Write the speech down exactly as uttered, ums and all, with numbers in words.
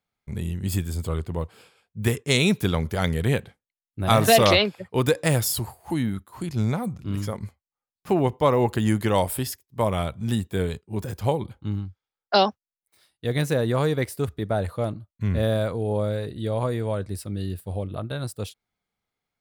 i, i city central Göteborg. Det är inte långt till Angered. Nej. Alltså, och det är så sjuk skillnad mm. liksom. På att bara åka geografiskt bara lite åt ett håll. Mm. Ja. Jag kan säga, jag har ju växt upp i Bergsjön mm. eh, och jag har ju varit liksom i förhållande den största